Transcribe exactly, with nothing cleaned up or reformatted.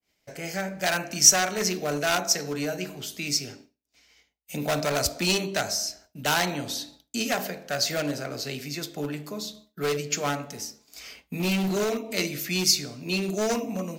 queja, garantizarles igualdad, seguridad y justicia. En cuanto a las pintas, daños y afectaciones a los edificios públicos, lo he dicho antes, ningún edificio, ningún monumento